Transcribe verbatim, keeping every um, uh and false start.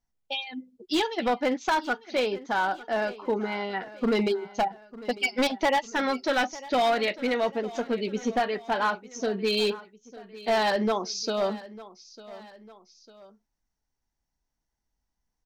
Ehm, io avevo pensato a Creta, eh, come, come meta, perché mi interessa molto la storia, quindi avevo pensato di visitare il palazzo di eh, Nosso.